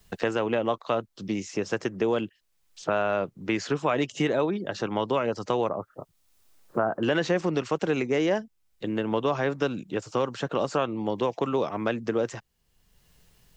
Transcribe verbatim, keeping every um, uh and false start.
كذا وليه علاقة بسياسات الدول، فبيصرفوا عليه كتير قوي عشان الموضوع يتطور اسرع. فاللي انا شايفه ان الفترة اللي جاية ان الموضوع هيفضل يتطور بشكل اسرع. الموضوع كله عمال دلوقتي